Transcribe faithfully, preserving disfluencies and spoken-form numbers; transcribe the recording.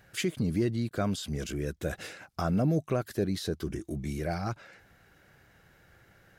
Všichni vědí, kam směřujete a na Mukla, který se tudy ubírá,